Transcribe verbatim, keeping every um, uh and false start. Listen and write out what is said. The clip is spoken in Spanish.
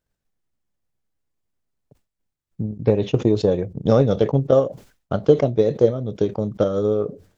Derecho fiduciario. No, y no te he contado, antes de cambiar de tema, no te he contado